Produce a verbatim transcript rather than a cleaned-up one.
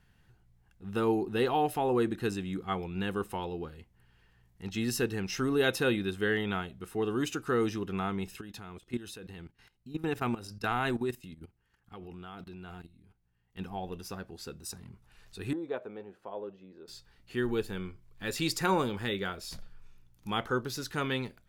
Though they all fall away because of you, I will never fall away. And Jesus said to him, truly I tell you, this very night, before the rooster crows, you will deny me three times. Peter said to him, even if I must die with you, I will not deny you. And all the disciples said the same. So here you got the men who followed Jesus here with him as he's telling them, hey guys, my purpose is coming.